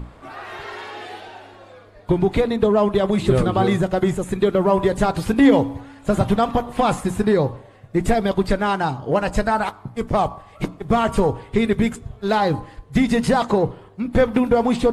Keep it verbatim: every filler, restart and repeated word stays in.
Kumbukeni ndo round ya mwisho, tunamaliza kabisa, si ndio? Ndo round ya tatu, si ndio? Sasa tunampa fast, si ndio? Ni time ya kuchanana, wanachanana hip hop, battle, hii ni big live. D J Jacko, mpe mdundo wa mwisho.